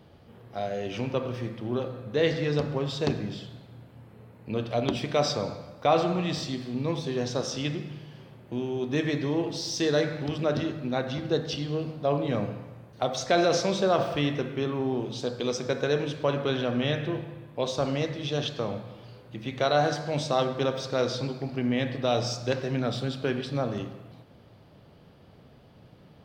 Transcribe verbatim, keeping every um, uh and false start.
é, junto à prefeitura dez dias após o serviço. A notificação. Caso o município não seja ressarcido, o devedor será incluso na, na dívida ativa da União. A fiscalização será feita pelo, pela Secretaria Municipal de Planejamento, Orçamento e Gestão e ficará responsável pela fiscalização do cumprimento das determinações previstas na lei.